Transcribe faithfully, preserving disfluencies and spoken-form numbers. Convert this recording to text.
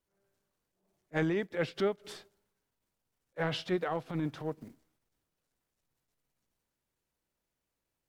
Er lebt, er stirbt, er steht auf von den Toten.